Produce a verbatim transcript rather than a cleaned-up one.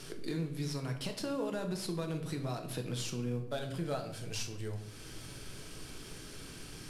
irgendwie so einer Kette oder bist du bei einem privaten Fitnessstudio? Bei einem privaten Fitnessstudio.